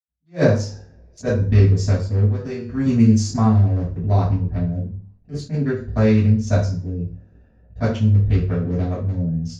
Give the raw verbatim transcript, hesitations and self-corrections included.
Yes, said the big assessor with a dreamy smile at the blotting pad. His fingers played incessantly, touching the paper without noise.